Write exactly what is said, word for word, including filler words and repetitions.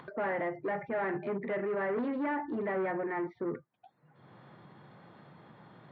cuadras, las que van entre Rivadavia y la Diagonal Sur.